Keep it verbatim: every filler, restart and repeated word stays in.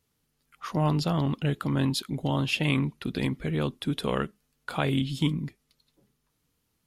Xuanzang recommends Guansheng to the imperial tutor Cai Ying.